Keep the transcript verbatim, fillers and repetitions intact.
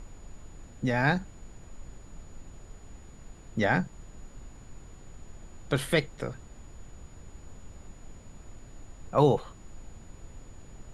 Ya, ya, perfecto. Oh.